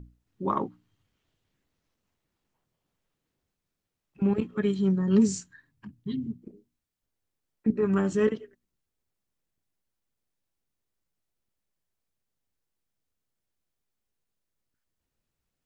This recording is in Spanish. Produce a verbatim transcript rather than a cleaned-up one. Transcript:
Wow, muy originales. Demasiado originales.